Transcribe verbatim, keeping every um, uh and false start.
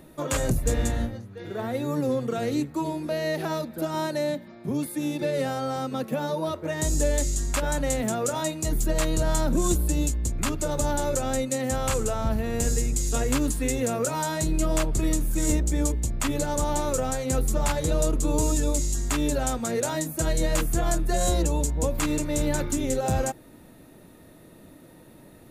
Rai ulun, rai kumbe hautane, husi be ala makawa prende, kane haurai ne seila husi, lutaba haurai ne haula helik, sai husi haurai no princípio, pilama haurai hau sai orgulho, pilama irai sai estrangeiro, o firme aqui lara.